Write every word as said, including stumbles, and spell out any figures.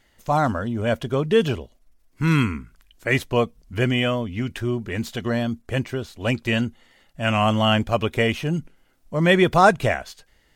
Farmer, you have to go digital. Hmm. Facebook, Vimeo, YouTube, Instagram, Pinterest, LinkedIn, an online publication, or maybe a podcast.